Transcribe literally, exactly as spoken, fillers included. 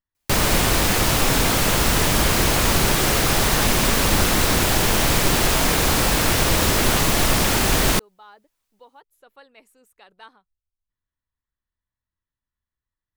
ਤੋਂ ਬਾਅਦ ਬਹੁਤ ਸਫ਼ਲ ਮਹਿਸੂਸ ਕਰਦਾ ਹਾਂ।